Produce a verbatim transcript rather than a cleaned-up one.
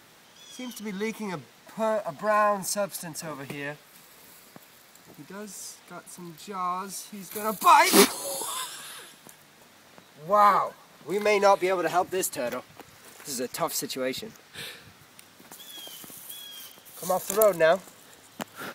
Seems to be leaking a, per a brown substance over here. He does got some jaws. He's gonna bite! Wow! We may not be able to help this turtle. This is a tough situation. Come off the road now.